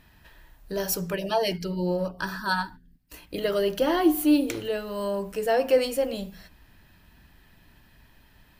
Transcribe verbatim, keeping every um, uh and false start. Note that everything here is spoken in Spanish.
La suprema de tu, ajá. Y luego de que, ay, sí, y luego que sabe qué dicen y